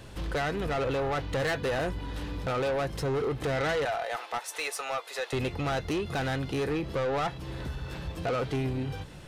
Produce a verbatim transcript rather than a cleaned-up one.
kan kalau lewat darat ya. Kalau lewat jalur udara ya yang pasti semua bisa dinikmati, kanan kiri bawah. Kalau di